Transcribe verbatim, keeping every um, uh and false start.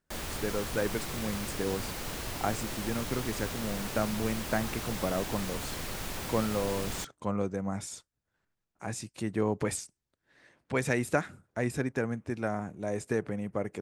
de los divers como wings de boss, así que yo no creo que sea como un tan buen tanque comparado con los con los con los demás. Así que yo pues pues ahí está, ahí está literalmente la, la este de Penny Parker.